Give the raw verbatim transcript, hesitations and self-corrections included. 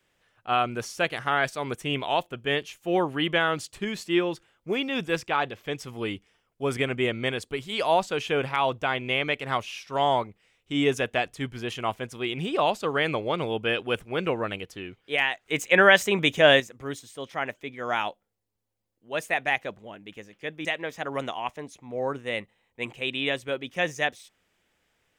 Um, the second highest on the team off the bench, four rebounds, two steals. We knew this guy defensively was going to be a menace, but he also showed how dynamic and how strong he is at that two position offensively, and he also ran the one a little bit with Wendell running a two. Yeah, it's interesting because Bruce is still trying to figure out what's that backup one, because it could be Zep knows how to run the offense more than, than K D does, but because Zep's